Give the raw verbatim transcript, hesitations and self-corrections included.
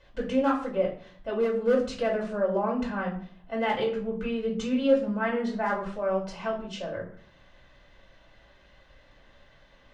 But do not forget that we have lived together for a long time, and that it will be the duty of the miners of Aberfoyle to help each other.